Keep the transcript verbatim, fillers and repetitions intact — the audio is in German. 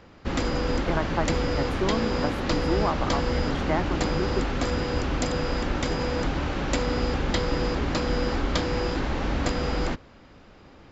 Ihrer Qualifikation, das sowieso, aber auch Ihren Stärken und Ihren Möglichkeiten.